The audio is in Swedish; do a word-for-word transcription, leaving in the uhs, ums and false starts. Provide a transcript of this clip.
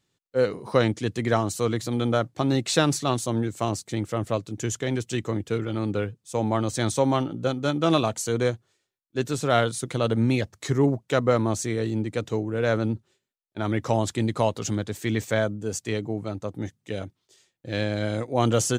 eh, sjönk lite grann, så liksom den där panikkänslan som ju fanns kring framförallt den tyska industrikonjunkturen under sommaren och sensommaren, den, den, den har lagt sig, och det lite sådär så kallade metkrokar bör man se i indikatorer. Även en amerikansk indikator som heter Philly Fed steg oväntat mycket. Eh, å andra sidan